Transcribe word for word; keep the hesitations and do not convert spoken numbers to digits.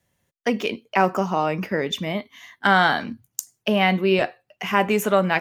like, alcohol encouragement, um, and we had these little